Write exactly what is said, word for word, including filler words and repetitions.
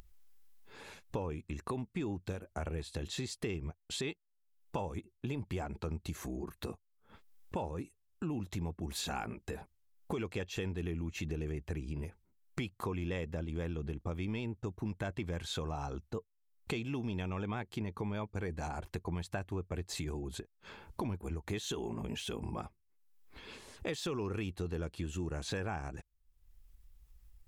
Poi il computer arresta il sistema, sì, poi l'impianto antifurto, poi l'ultimo pulsante, quello che accende le luci delle vetrine, piccoli L E D a livello del pavimento puntati verso l'alto, che illuminano le macchine come opere d'arte, come statue preziose, come quello che sono, insomma. È solo il rito della chiusura serale.